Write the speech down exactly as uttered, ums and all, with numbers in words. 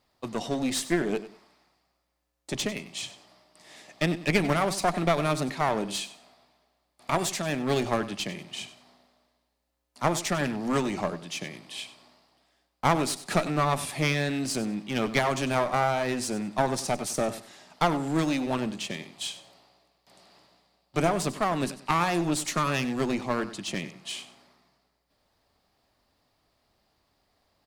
of the Holy Spirit to change. And again, when I was talking about when I was in college, I was trying really hard to change. I was trying really hard to change. I was cutting off hands and, you know, gouging out eyes and all this type of stuff. I really wanted to change. But that was the problem, is I was trying really hard to change.